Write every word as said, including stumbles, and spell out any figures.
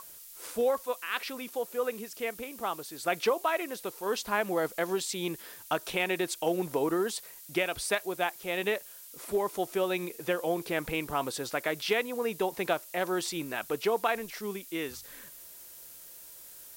for, for actually fulfilling his campaign promises. Like, Joe Biden is the first time where I've ever seen a candidate's own voters get upset with that candidate for fulfilling their own campaign promises. Like, I genuinely don't think I've ever seen that. But Joe Biden truly is